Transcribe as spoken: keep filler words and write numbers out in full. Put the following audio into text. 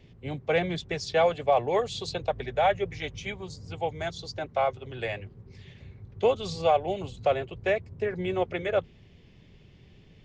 em um prêmio especial de valor, sustentabilidade e objetivos de desenvolvimento sustentável do milênio. Todos os alunos do Talento Tech terminam a primeira